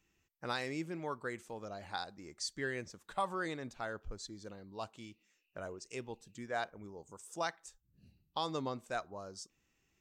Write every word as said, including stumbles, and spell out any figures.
And I am even more grateful that I had the experience of covering an entire postseason. I am lucky that I was able to do that, and we will reflect on the month that was